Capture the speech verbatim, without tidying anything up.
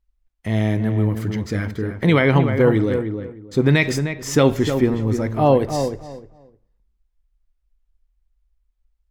And then we went for drinks after. Anyway, I got home anyway, very, late. very late. So the next, so the next selfish, selfish feeling was like, oh, it's, oh, it's